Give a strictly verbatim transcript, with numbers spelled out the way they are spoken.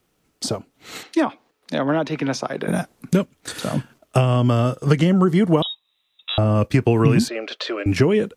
So, yeah. Yeah, we're not taking a side in it. Nope. So, um, uh, the game reviewed well. Uh, people really mm-hmm. seemed to enjoy it.